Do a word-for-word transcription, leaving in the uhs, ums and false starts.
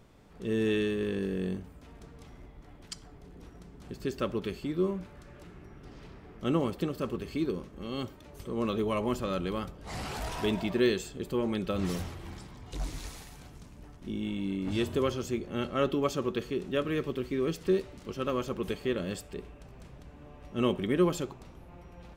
Eh... Este está protegido. Ah, no, este no está protegido. Ah, bueno, da igual, vamos a darle, va. veintitrés, esto va aumentando. Y, y este vas a seguir. Ahora tú vas a proteger. Ya habría protegido este, pues ahora vas a proteger a este. Ah, no, primero vas a.